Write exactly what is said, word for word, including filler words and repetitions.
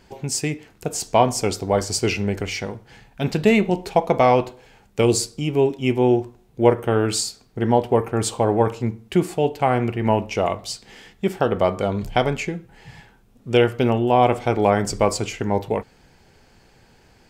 that sponsors the Wise Decision Maker Show. And today we'll talk about those evil, evil workers, remote workers who are working two full-time remote jobs. You've heard about them, haven't you? There have been a lot of headlines about such remote work.